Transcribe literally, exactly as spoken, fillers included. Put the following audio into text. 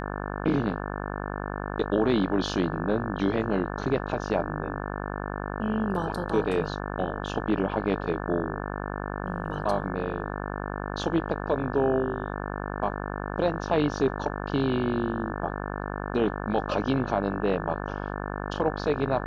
오래 입을 수 있는 유행을 크게 타지 않는 음, 맞아, 옷들의 나도. 어, 소비를 하게 되고 음, 맞아. 그다음에 소비 패턴도 막 프랜차이즈 커피 막늘 뭐 가긴 가는데 막 초록색이나